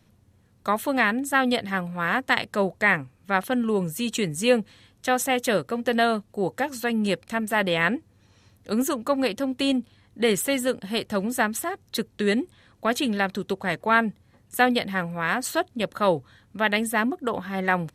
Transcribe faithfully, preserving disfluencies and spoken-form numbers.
Có phương án giao nhận hàng hóa tại cầu cảng và phân luồng di chuyển riêng cho xe chở container của các doanh nghiệp tham gia đề án. Ứng dụng công nghệ thông tin để xây dựng hệ thống giám sát trực tuyến quá trình làm thủ tục hải quan, giao nhận hàng hóa xuất nhập khẩu và đánh giá mức độ hài lòng